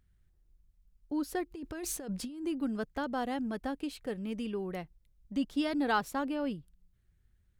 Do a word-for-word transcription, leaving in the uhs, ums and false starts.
उस हट्टी पर सब्जियें दी गुणवत्ता बारै मता किश करने दी लोड़ ऐ। दिक्खियै नरासा गै होई।